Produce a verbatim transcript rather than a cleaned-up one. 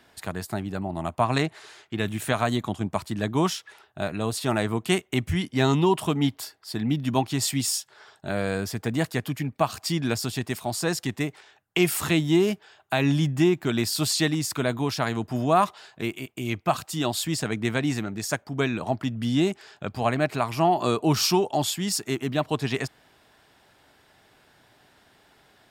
Giscard d'Estaing, évidemment, on en a parlé. Il a dû faire railler contre une partie de la gauche. Euh, là aussi, on l'a évoqué. Et puis, il y a un autre mythe. C'est le mythe du banquier suisse. Euh, c'est-à-dire qu'il y a toute une partie de la société française qui était effrayée à l'idée que les socialistes, que la gauche arrive au pouvoir et, et, et est parti en Suisse avec des valises et même des sacs poubelles remplis de billets euh, pour aller mettre l'argent euh, au chaud en Suisse et, et bien protégé.